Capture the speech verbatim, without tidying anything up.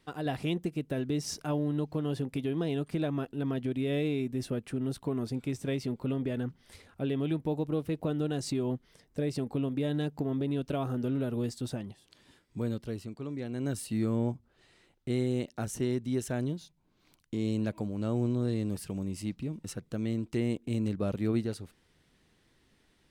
a la gente que tal vez aún no conoce, aunque yo imagino que la, la mayoría de, de soachunos conocen que es Tradición Colombiana. Hablemosle un poco, profe, ¿cuándo nació Tradición Colombiana? ¿Cómo han venido trabajando a lo largo de estos años? Bueno, Tradición Colombiana nació eh, hace diez años en la Comuna uno de nuestro municipio, exactamente en el barrio Villa Sofía.